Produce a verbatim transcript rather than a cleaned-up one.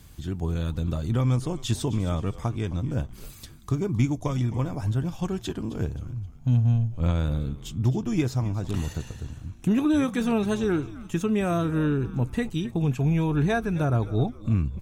를 보여야 된다 이러면서 지소미아를 파기했는데 그게 미국과 일본에 완전히 허를 찌른 거예요. 에, 누구도 예상하지 못했거든요. 김종대 의원께서는 사실 지소미아를 뭐 폐기 혹은 종료를 해야 된다라고 음.